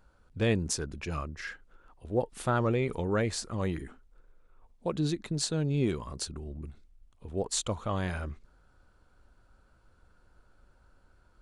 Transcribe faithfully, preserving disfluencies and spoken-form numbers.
"Then," said the judge, "of what family or race are you?" "What does it concern you?" answered Alban. "Of what stock I am."